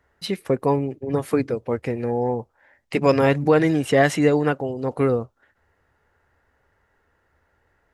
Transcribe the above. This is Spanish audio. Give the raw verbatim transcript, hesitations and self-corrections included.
Sí, fue con uno frito, porque no, tipo, no es bueno iniciar así de una con uno crudo.